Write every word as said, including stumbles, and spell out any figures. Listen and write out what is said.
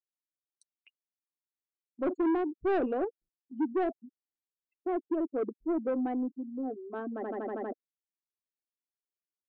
Boche mag polo gi got kaachiel kod puodho manigi lum ma